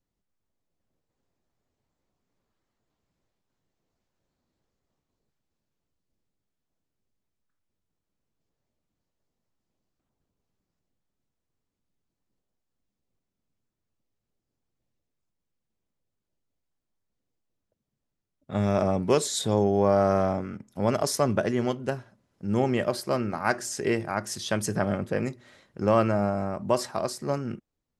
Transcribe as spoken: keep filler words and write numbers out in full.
آه بص هو هو انا اصلا بقالي مده نومي اصلا عكس ايه عكس الشمس تماما، فاهمني؟ اللي هو انا بصحى اصلا